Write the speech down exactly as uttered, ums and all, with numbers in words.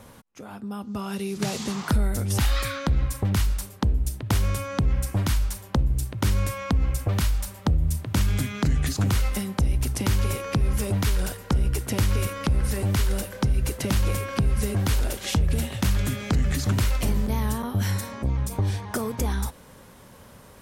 Drive my body right them curves. And take it, take it, give it good. Take it, take it, give it good. Take it, take it, give it good. Shake it. And now, go down.